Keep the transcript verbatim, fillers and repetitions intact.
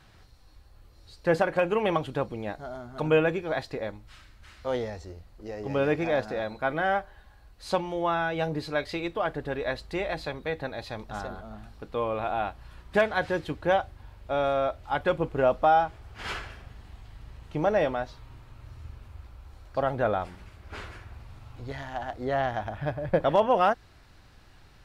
Dasar gantung memang sudah punya. Ha, ha. Kembali lagi ke S D M. Oh iya sih. Ya, Kembali ya, lagi ya. ke S D M karena semua yang diseleksi itu ada dari S D, S M P dan S M A. S M A. Betul, ha. Dan ada juga uh, ada beberapa gimana ya, Mas? Orang dalam. Ya, ya. Gak apa-apa kan?